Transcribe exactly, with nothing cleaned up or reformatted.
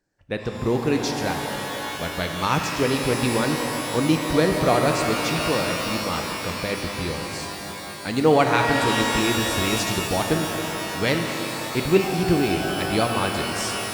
Let the brokerage track. But by March twenty twenty-one, only twelve products were cheaper at D-Mart compared to peers. And you know what happens when you play this race to the bottom? Well, it will eat away at your margins.